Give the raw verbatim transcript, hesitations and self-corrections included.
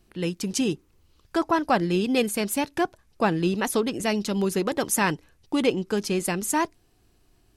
lấy chứng chỉ. Cơ quan quản lý nên xem xét cấp, quản lý mã số định danh cho môi giới bất động sản, quy định cơ chế giám sát.